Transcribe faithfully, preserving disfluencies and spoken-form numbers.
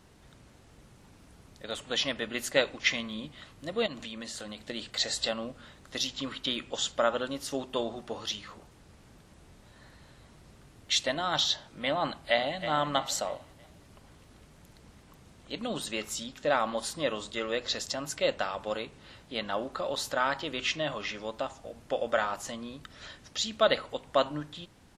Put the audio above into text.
Je to skutečně biblické učení, nebo jen výmysl některých křesťanů, kteří tím chtějí ospravedlnit svou touhu po hříchu? Čtenář Milan E. nám napsal: jednou z věcí, která mocně rozděluje křesťanské tábory, je nauka o ztrátě věčného života po obrácení v případech odpadnutí